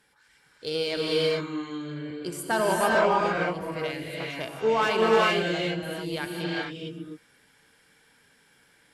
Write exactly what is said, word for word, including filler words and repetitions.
Ehm, e sta roba però fa la differenza, cioè o hai una buona agenzia che